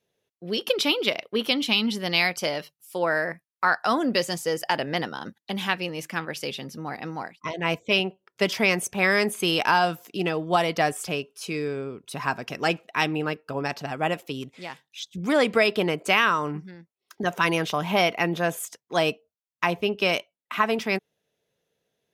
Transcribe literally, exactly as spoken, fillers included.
we can change it. We can change the narrative for our own businesses at a minimum and having these conversations more and more. And I think the transparency of, you know, what it does take to to have a kid. Like, I mean, like going back to that Reddit feed, yeah, really breaking it down, mm-hmm. the financial hit, and just like, I think it having trans